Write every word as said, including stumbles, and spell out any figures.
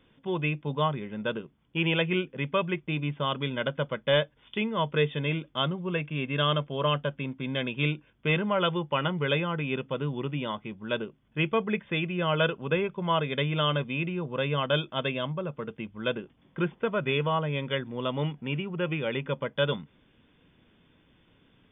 அப்போதே புகார் எழுந்தது. இந்நிலையில் ரிபப்ளிக் டிவி சார்பில் நடத்தப்பட்ட ஸ்டிங் ஆபரேஷனில் அணு உலைக்கு எதிரான போராட்டத்தின் பின்னணியில் பெருமளவு பணம் விளையாடி இருப்பது உறுதியாகியுள்ளது. ரிபப்ளிக் செய்தியாளர் உதயகுமார் இடையிலான வீடியோ உரையாடல் அதை அம்பலப்படுத்தியுள்ளது. கிறிஸ்தவ தேவாலயங்கள் மூலமும் நிதி உதவி அளிக்கப்பட்டதும்